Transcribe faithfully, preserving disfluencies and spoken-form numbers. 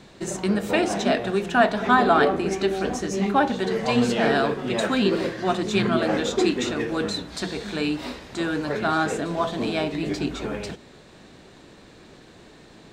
In the first chapter we've tried to highlight these differences in quite a bit of detail between what a general English teacher would typically do in the class and what an E A P teacher would typically do.